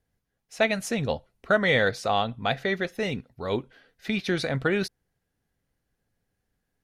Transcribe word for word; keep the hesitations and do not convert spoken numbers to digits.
Second single, Premiere's song My Favorite Thing, wrote, features and produced